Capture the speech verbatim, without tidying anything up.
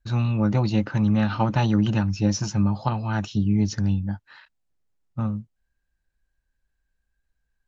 中我六节课里面好歹有一两节是什么画画、体育之类的。嗯。